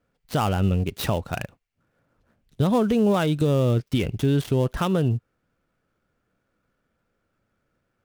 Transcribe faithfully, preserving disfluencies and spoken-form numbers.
栅栏门给撬开了。然后另外一个点就是说，他们